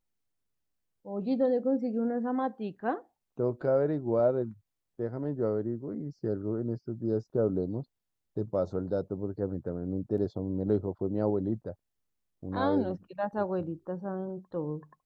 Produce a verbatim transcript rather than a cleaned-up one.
Oye, ¿y ¿dónde consigue uno esa matica? Tengo que averiguar, el- déjame yo averiguo y si algo en estos días que hablemos, te paso el dato porque a mí también me interesó, a mí me lo dijo, fue mi abuelita una Ah, vez. no, es que las abuelitas saben todo.